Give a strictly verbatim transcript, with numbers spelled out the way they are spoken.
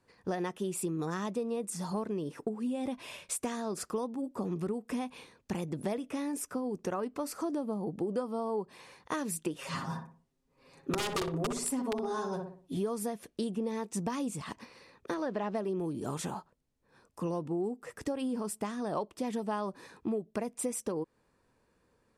Len akýsi mládenec z horných uhier stál s klobúkom v ruke pred velikánskou trojposchodovou budovou a vzdychal. Mladý muž sa volal Jozef Ignác Bajza, ale vraveli mu Jožo. Klobúk, ktorý ho stále obťažoval, mu pred cestou